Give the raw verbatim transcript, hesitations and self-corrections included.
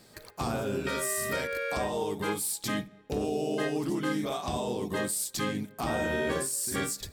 Alles weg, Augustin, oh du lieber Augustin, alles ist